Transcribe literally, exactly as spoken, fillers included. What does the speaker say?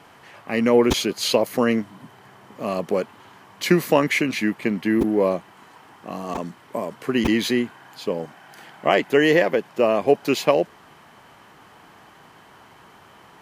I notice it's suffering, uh, but two functions you can do uh, um, uh, pretty easy. So, all right, there you have it. Uh, hope this helped.